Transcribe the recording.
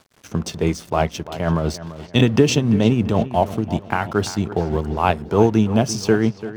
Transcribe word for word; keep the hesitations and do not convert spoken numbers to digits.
from today's flagship cameras. In addition, many don't offer the accuracy or reliability necessary